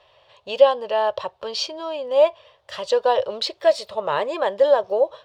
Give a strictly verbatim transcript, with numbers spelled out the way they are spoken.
일하느라 바쁜 신우이네 가져갈 음식까지 더 많이 만들라고